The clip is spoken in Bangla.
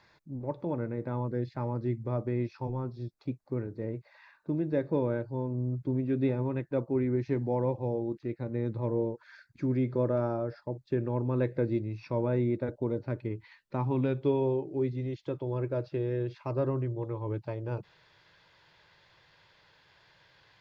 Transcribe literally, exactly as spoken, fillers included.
বর্তমানে না, এটা আমাদের সামাজিক ভাবে সমাজ ঠিক করে দেয়। তুমি দেখো এখন, তুমি যদি এমন একটা পরিবেশে বড় হও যেখানে ধরো চুরি করা সবচেয়ে নর্মাল একটা জিনিস, সবাই এটা করে থাকে, তাহলে তো ওই জিনিসটা তোমার কাছে সাধারণই মনে হবে, তাই না?